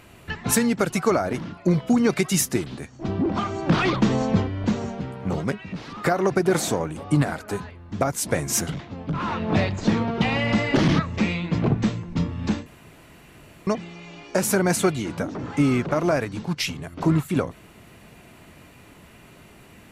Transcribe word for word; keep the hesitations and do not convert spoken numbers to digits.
Segni particolari, un pugno che ti stende. Nome, Carlo Pedersoli, in arte, Bud Spencer. No, essere messo a dieta e parlare di cucina con il filosofo.